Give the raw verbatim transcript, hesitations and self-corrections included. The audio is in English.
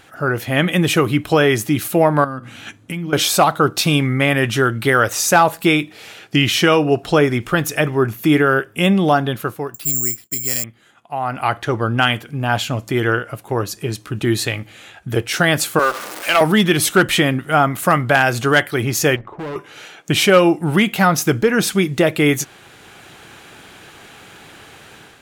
heard of him. In the show, he plays the former English soccer team manager Gareth Southgate. The show will play the Prince Edward Theatre in London for fourteen weeks, beginning on October ninth. National Theatre, of course, is producing The Transfer. And I'll read the description um, from Baz directly. He said, quote, "The show recounts the bittersweet decades